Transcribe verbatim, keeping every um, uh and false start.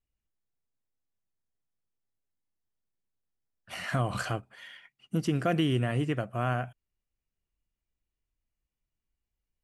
อ๋อครับจริงๆก็ดีนะที่จะแบบว่า